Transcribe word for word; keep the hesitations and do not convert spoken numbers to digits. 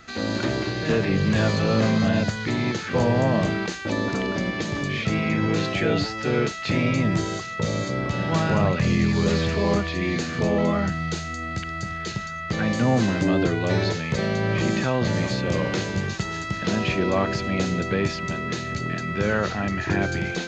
that he'd never met before. She was just thirteen, while he was forty-four. I know my mother loves me, she tells me so, and then she locks me in the basement, and there I'm happy.